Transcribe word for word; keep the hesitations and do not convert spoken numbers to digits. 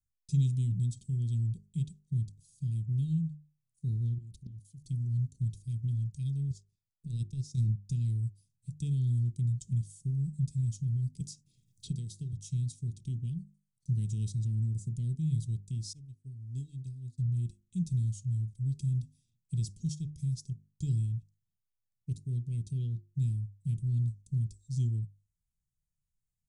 Teenage Mutant Ninja Turtles earned eight point five million dollars for a worldwide total of fifty-one point five million dollars. While that does sound dire, it did only open in twenty-four international markets, so there's still a chance for it to do well. Congratulations are in order for Barbie, as with the seventy-four million dollars it made internationally over the weekend, it has pushed it past a billion, with worldwide total now at one point zero.